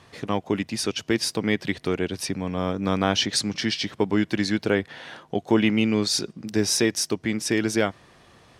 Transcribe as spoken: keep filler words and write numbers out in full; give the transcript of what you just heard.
na okoli tisoč petsto metrih, torej recimo na, na naših smučiščih pa bo jutri zjutraj okoli minus deset stopinj Celzija.